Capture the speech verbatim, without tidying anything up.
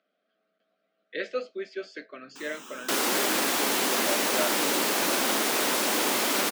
Estos juicios se conocieron con el nombre de juicios de Bagdad.